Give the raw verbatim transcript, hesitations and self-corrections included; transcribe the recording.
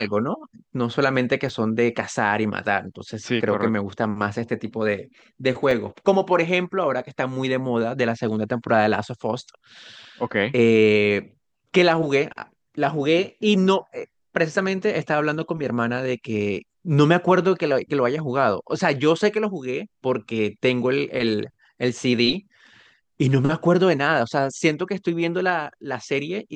algo, ¿no? No solamente que son de cazar y matar. Entonces Sí, creo que me correcto. gustan más este tipo de, de juegos. Como por ejemplo, ahora que está muy de moda de la segunda temporada de Last of Us, Ok. eh, que la jugué, la jugué y no, eh, precisamente estaba hablando con mi hermana de que no me acuerdo que lo, que lo haya jugado. O sea, yo sé que lo jugué porque tengo el, el, el C D y no me acuerdo de nada. O sea, siento que estoy viendo la, la serie